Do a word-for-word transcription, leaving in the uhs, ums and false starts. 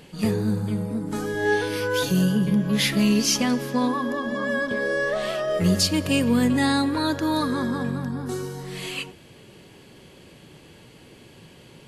有萍水相逢，你却给我那么多。